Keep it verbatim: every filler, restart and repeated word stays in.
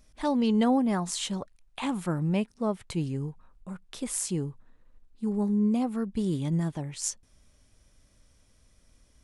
Tell me no one else shall ever make love to you or kiss you. You will never be another's.